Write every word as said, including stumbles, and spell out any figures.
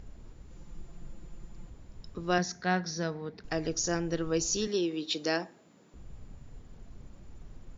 Вас как зовут? Александр Васильевич, да?